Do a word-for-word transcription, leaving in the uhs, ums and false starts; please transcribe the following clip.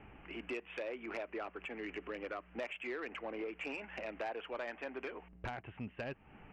he did say you have the opportunity to bring it up next year in twenty eighteen, and that is what I intend to do. Partizan said